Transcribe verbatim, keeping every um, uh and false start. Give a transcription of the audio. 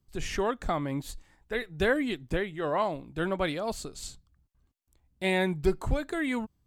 the shortcomings, they're, they're, they're your own. They're nobody else's. And the quicker you